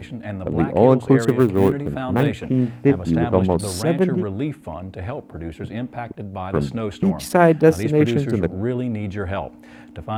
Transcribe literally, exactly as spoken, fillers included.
and the Black Hills Area Community Foundation have established the Rancher Relief Fund to help producers impacted by the snowstorm. These producers really need your help. To find